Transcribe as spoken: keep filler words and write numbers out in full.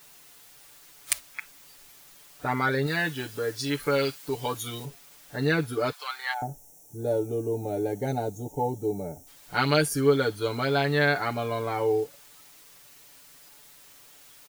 Tamale nye Dzogbedzi ƒe toxɔdu, enye du etɔ̃lia le lolome le Ghana dukɔwo dome. Ame siwo le dua me la nye amelɔlawo.